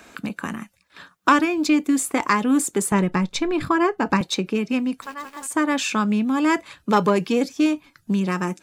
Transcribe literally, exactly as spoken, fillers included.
می کند. آرنج دوست عروس به سر بچه می خورد و بچه گریه می کند و سرش را می مالد و با گریه می رود.